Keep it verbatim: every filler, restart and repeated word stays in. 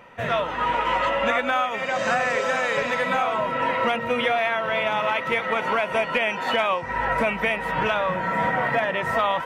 So, nigga know, hey, hey, nigga know. Run through your area like it was residential. Convince blow that it's all